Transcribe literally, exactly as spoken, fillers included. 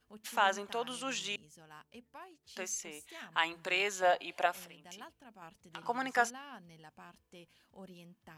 fazem todos os dias acontecer a empresa ir para frente. A comunicação